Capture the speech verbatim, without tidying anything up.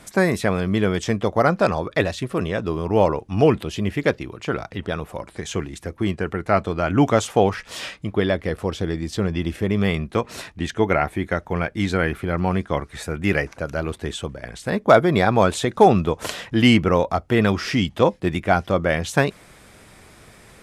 Siamo nel millenovecentoquarantanove, è la sinfonia dove un ruolo molto significativo ce l'ha il pianoforte solista, qui interpretato da Lukas Foch in quella che è forse l'edizione di riferimento discografica con la Israel Philharmonic Orchestra diretta dallo stesso Bernstein. E qua veniamo al secondo libro appena uscito dedicato a Bernstein,